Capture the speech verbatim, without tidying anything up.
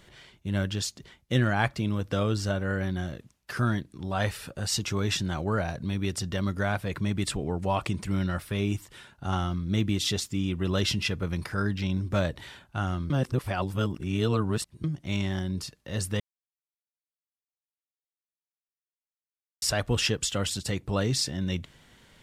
you know, just interacting with those that are in a current life uh, situation that we're at. Maybe it's a demographic, maybe it's what we're walking through in our faith, um, maybe it's just the relationship of encouraging, but um, and as they discipleship starts to take place and they